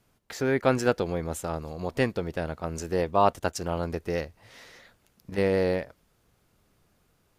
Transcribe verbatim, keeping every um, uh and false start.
そういう感じだと思います。あの、もうテントみたいな感じでバーって立ち並んでて、で、